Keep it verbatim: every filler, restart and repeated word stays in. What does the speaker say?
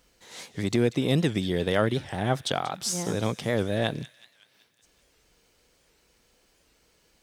If you do it at the end of the year, they already have jobs, yeah. so they don't care then.